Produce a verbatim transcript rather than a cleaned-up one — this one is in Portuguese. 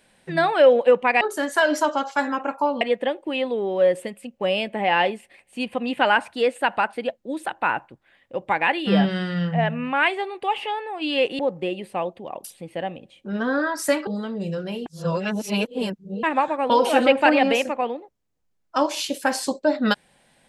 Não, eu, eu pagaria Nossa, esse esse sapato faz mal pra coluna. tranquilo, é, cento e cinquenta reais. Se fa- me falasse que esse sapato seria o sapato, eu pagaria. É, Hum. mas eu não tô achando. E, e odeio salto alto, sinceramente. Não, sem coluna, menina, nem isso. Faz mal pra coluna? Eu Poxa, eu achei não que faria bem conheço. pra coluna. Oxe, faz super mal.